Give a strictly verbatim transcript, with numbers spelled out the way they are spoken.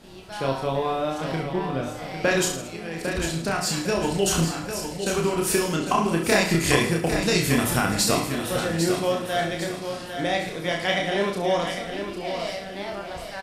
Geldt wel uh, kunnen proeven. Bij de, bij de presentatie wel wat losgemaakt. Ze hebben door de film een andere kijk gekregen op het leven in Afghanistan. Zoals je nu hoort, eigenlijk, merk, ja, krijg ik alleen maar te horen.